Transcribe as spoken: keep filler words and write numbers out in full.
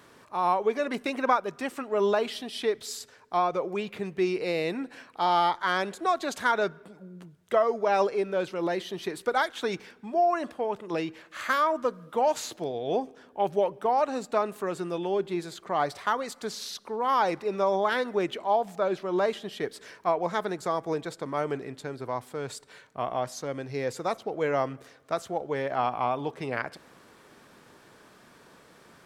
Uh, we're going to be thinking about the different relationships uh, that we can be in, uh, and not just how to go well in those relationships, but actually, more importantly, how the gospel of what God has done for us in the Lord Jesus Christ, how it's described in the language of those relationships. Uh, we'll have an example in just a moment in terms of our first uh, our sermon here. So that's what we're um, that's what we're uh, uh, looking at.